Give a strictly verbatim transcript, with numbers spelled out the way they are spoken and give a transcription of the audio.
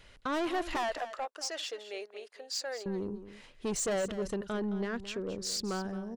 "I have had a proposition made me concerning you," he said with an unnatural smile.